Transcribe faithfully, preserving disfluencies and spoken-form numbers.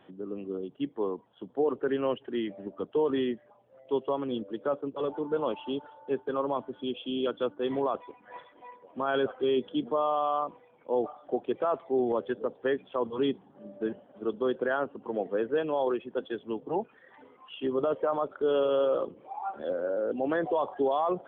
de lângă echipă, suporterii noștri, jucătorii, toți oamenii implicați sunt alături de noi și este normal să fie și această emulație. Mai ales că echipa au cochetat cu acest aspect și au dorit de vreo doi trei ani să promoveze, nu au reușit acest lucru și vă dați seama că în momentul actual